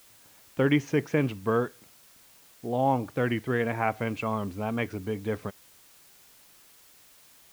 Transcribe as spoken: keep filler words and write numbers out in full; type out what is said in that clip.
thirty-six inch Burt, long thirty-three and a half inch arms, and that makes a big difference.